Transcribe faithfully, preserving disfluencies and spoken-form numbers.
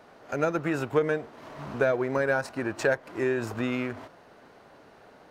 Another piece of equipment that we might ask you to check is the